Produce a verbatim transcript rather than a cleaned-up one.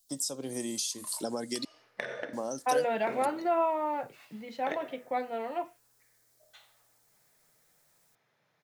pizza preferisci? La margherita? Allora, quando diciamo che quando non ho